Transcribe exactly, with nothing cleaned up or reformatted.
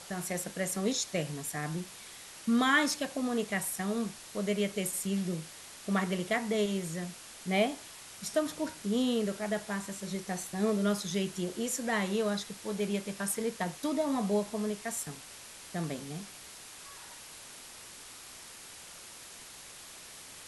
essa pressão externa, sabe? Mas que a comunicação poderia ter sido com mais delicadeza, né? Estamos curtindo cada passo essa agitação do nosso jeitinho. Isso daí eu acho que poderia ter facilitado. Tudo é uma boa comunicação também, né?